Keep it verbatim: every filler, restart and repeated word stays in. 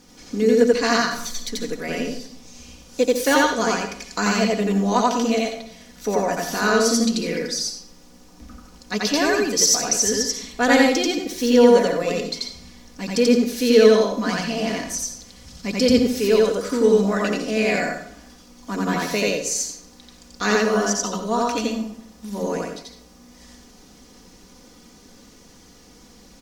knew the path to the grave. It felt like I had been walking it for a thousand years. I carried the spices, but I didn't feel their weight. I didn't feel my hands. I didn't feel the cool morning air on my face. I was a walking void.